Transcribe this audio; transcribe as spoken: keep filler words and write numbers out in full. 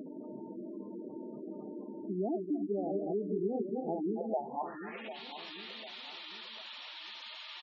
Я тебя люблю,